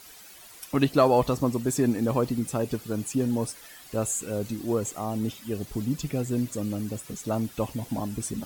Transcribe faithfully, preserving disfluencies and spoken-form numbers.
Und ich glaube auch, dass man so ein bisschen in der heutigen Zeit differenzieren muss, dass äh, die U S A nicht ihre Politiker sind, sondern dass das Land doch nochmal ein bisschen